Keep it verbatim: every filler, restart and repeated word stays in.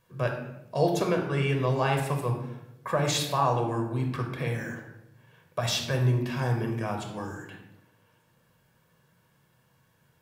But ultimately, in the life of a Christ follower, we prepare by spending time in God's Word.